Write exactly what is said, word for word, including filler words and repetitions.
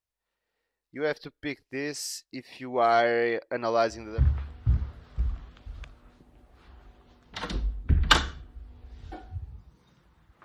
You have to pick this if you are analyzing the...